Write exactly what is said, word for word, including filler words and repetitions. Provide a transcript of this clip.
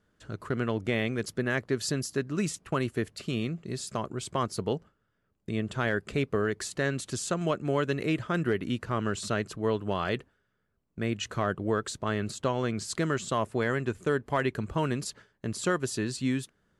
A criminal gang that's been active since at least twenty fifteen is thought responsible. The entire caper extends to somewhat more than eight hundred e-commerce sites worldwide. MageCart works by installing skimmer software into third-party components and services used